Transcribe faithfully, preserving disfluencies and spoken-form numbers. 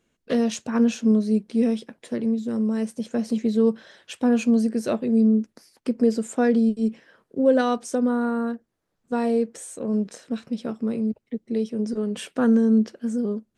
Äh, spanische Musik, die höre ich aktuell irgendwie so am meisten. Ich weiß nicht wieso. Spanische Musik ist auch irgendwie, gibt mir so voll die Urlaubs-Sommer-Vibes und macht mich auch mal irgendwie glücklich und so entspannend. Also.